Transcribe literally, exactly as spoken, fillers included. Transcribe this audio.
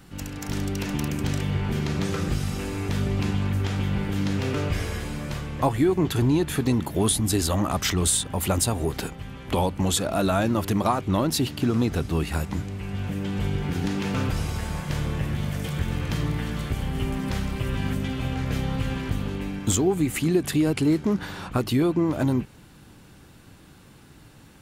Auch Jürgen trainiert für den großen Saisonabschluss auf Lanzarote. Dort muss er allein auf dem Rad neunzig Kilometer durchhalten. So wie viele Triathleten hat Jürgen einen